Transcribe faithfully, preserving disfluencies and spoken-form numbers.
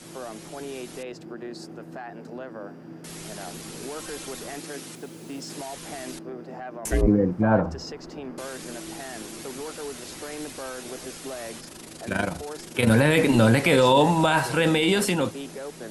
for um, twenty-eight days to produce the fattened liver. And, um, workers would enter the, these small pens. We would have um, five to sixteen birds in a pen. The worker would restrain the bird with his legs. Claro, que no le, no le quedó más remedio sino